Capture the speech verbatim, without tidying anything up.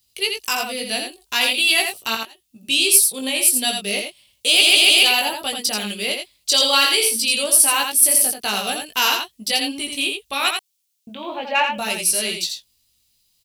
कृत आवेदन I D F R बीस उन्नीस नब्बे एक ग्यारह पंचानवे चौवालीस जीरो सात से सत्तावन आ जन्मतिथि पाँच दू हजार बाईस अछि।